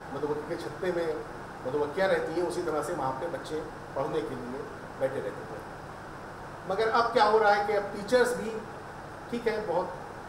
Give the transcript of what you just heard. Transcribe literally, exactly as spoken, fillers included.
मधुमक्खी के छत्ते में मधुमक्खियाँ रहती हैं, उसी तरह से वहाँ पे बच्चे पढ़ने के लिए बैठे रहते थे। मगर अब क्या हो रहा है कि अब टीचर्स भी ठीक है बहुत